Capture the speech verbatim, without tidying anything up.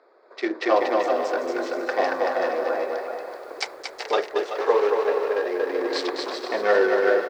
Two, two consensus and camel anyway. Like this prototype that he used in order